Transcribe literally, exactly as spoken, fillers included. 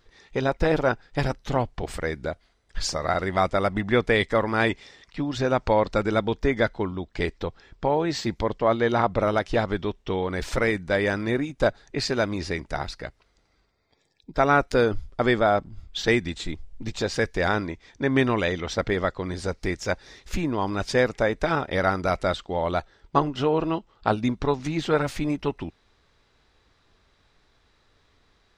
e la terra era troppo fredda. Sarà arrivata alla biblioteca ormai. Chiuse la porta della bottega col lucchetto, poi si portò alle labbra la chiave d'ottone, fredda e annerita, e se la mise in tasca. Talat aveva sedici, diciassette anni, nemmeno lei lo sapeva con esattezza. Fino a una certa età era andata a scuola, ma un giorno all'improvviso era finito tutto.